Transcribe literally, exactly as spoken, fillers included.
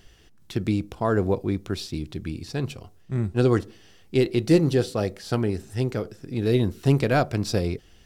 to be part of what we perceive to be essential. Mm. In other words, it, it didn't just like somebody think of, you know, they didn't think it up and say,